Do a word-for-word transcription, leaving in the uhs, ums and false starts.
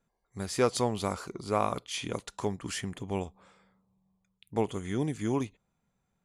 mesiacom, za, začiatkom, tuším, to bolo, bolo to v júni, v júli,